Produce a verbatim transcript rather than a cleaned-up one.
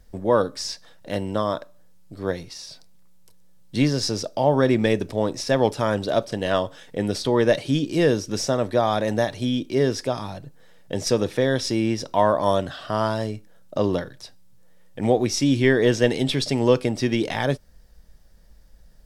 works and not grace. Jesus has already made the point several times up to now in the story that he is the Son of God and that he is God. And so the Pharisees are on high alert. And what we see here is an interesting look into the attitude